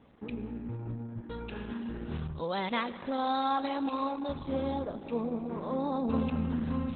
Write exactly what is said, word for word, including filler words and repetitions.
When I call him on the telephone,